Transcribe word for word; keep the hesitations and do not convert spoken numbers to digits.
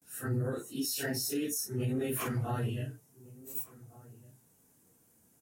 from northeastern states, mainly from Bahia.